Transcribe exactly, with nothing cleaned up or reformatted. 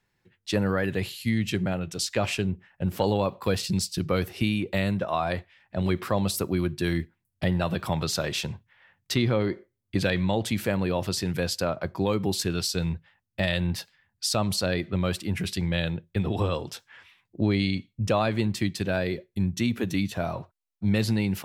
generated a huge amount of discussion and follow-up questions to both he and I, and we promised that we would do another conversation. Tiho is a multifamily office investor, a global citizen, and some say the most interesting man in the world. We dive into today in deeper detail mezzanine